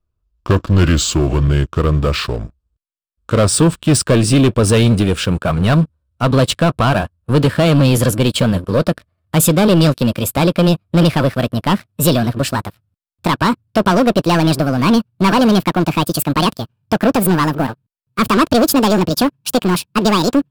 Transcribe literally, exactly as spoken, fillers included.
как нарисованные карандашом. Кроссовки скользили по заиндевевшим камням, облачка пара, выдыхаемые из разгоряченных глоток, оседали мелкими кристалликами на меховых воротниках зеленых бушлатов. Тропа то полого петляла между валунами, наваленными в каком-то хаотическом порядке, то круто взмывала в гору. Автомат привычно давил на плечо, штык-нож, отбивая ритм,